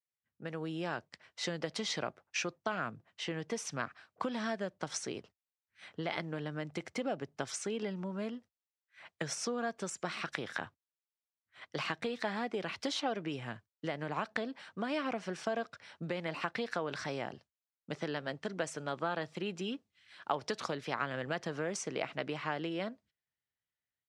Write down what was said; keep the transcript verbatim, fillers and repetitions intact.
من وياك، شنو دا تشرب، شو الطعم، شنو تسمع، كل هذا التفصيل. لأنه لما تكتبها بالتفصيل الممل الصورة تصبح حقيقة. الحقيقة هذه رح تشعر بيها، لأنه العقل ما يعرف الفرق بين الحقيقة والخيال. مثل لما تلبس النظارة ثري دي أو تدخل في عالم الميتافيرس اللي احنا بيه حاليا،